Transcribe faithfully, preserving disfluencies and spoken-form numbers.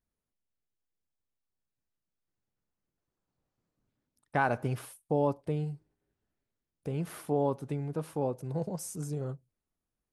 Cara, tem foto, hein? Tem foto, tem muita foto. Nossa senhora.